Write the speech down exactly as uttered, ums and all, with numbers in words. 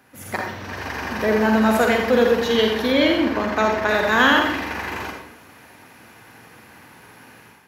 Terminando a nossa aventura do dia aqui, em Pontal do Paraná.